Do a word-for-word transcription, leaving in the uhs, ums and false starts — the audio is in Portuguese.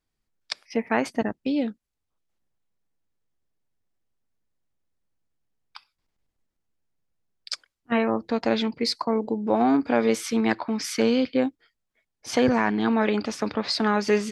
Você faz terapia? Aí eu tô atrás de um psicólogo bom pra ver se me aconselha. Sei lá, né? Uma orientação profissional às vezes